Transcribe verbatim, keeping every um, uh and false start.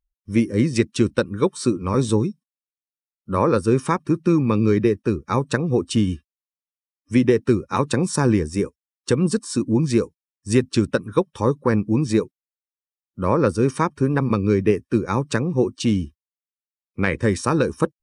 vị ấy diệt trừ tận gốc sự nói dối. Đó là giới pháp thứ tư mà người đệ tử áo trắng hộ trì. Vị đệ tử áo trắng xa lìa rượu, chấm dứt sự uống rượu, diệt trừ tận gốc thói quen uống rượu. Đó là giới pháp thứ năm mà người đệ tử áo trắng hộ trì. Này thầy Xá Lợi Phất,